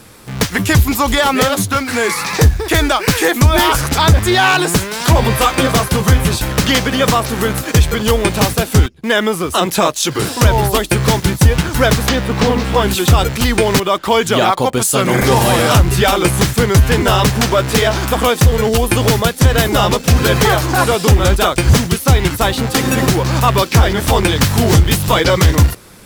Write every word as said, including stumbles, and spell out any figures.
Wir kiffen so gerne. Nee, das stimmt nicht. Kinder, kiffen nicht. Anti-alles. Komm und sag mir, was du willst. Ich gebe dir, was du willst. Ich bin jung und hast erfüllt. Nemesis, untouchable. Rap ist euch zu kompliziert. Rap ist mir zu kundenfreundlich. Hat Kliwon oder Kolja. Jakob ist ein Ungeheuer. Anti-alles, du findest den Namen pubertär. Doch läufst ohne Hose rum, als wär dein Name Puderbär oder Donald Duck. Du bist eine Zeichentrickfigur, aber keine von den Coolen wie Spider-Man und